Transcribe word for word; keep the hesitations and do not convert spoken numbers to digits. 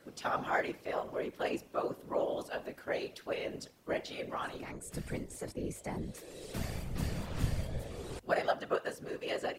with Tom Hardy film where he plays both roles of the Cray twins, Reggie and Ronnie. Gangster Prince of the East End. What I loved about this movie is that